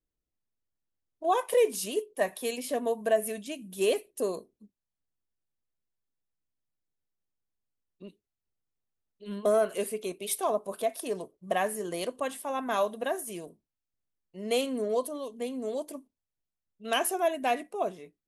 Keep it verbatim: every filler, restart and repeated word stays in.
Não acredita que ele chamou o Brasil de gueto? Mano, eu fiquei pistola, porque aquilo, brasileiro pode falar mal do Brasil. Nenhum outro, nenhum outro nacionalidade pode.